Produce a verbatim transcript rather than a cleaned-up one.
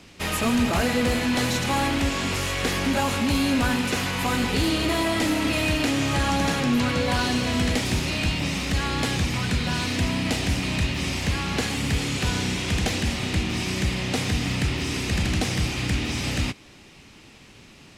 Zum goldenen Strand, doch niemand von ihnen ging an Land.